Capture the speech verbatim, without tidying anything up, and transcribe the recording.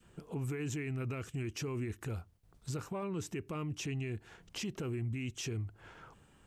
obvezuje i nadahnjuje čovjeka. Zahvalnost je pamćenje čitavim bićem.